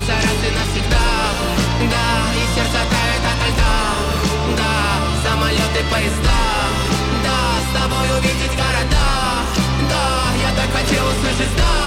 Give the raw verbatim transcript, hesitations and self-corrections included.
Раз и навсегда, да, и сердце тает ото льда, да, самолеты, поезда, да, с тобой увидеть города, да, я так хочу услышать, да.